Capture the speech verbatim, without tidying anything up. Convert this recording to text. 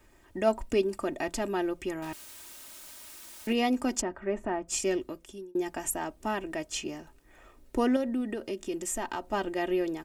dok piny kod atamalo piero ariyo. Rieny kochakre saa achiel okinyi nyaka saa apar gachiel. Polo dudo e kind saa apar gariyo nyaka